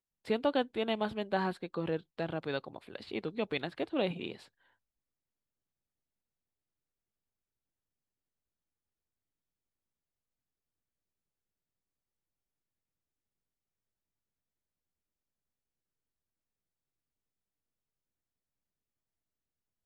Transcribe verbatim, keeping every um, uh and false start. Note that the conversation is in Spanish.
Siento que tiene más ventajas que correr tan rápido como Flash. ¿Y tú qué opinas? ¿Qué tú elegirías?